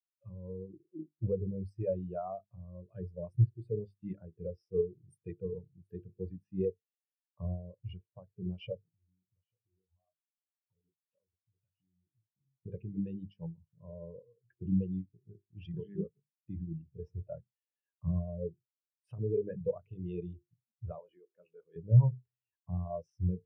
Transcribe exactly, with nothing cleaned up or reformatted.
uvedomujem si aj ja, aj z vlastnej skúsenosti, aj teraz z tejto, z tejto pozície, že fakt naša sme takým meničom, ktorý mení život tých ľudí, presne tak. Samozrejme, do akej miery záleží od každého jedného. A sme